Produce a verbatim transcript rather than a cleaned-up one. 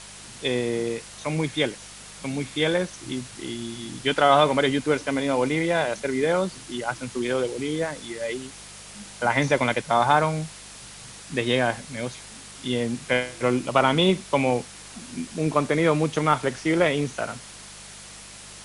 eh, son muy fieles. Son muy fieles y, y yo he trabajado con varios youtubers que han venido a Bolivia a hacer videos y hacen su video de Bolivia y de ahí la agencia con la que trabajaron les llega el negocio. Y en, pero para mí, como un contenido mucho más flexible, es Instagram.